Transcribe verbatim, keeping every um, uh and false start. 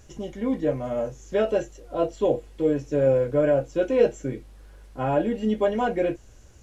объяснить людям святость отцов, то есть говорят святые отцы, а люди не понимают, говорят,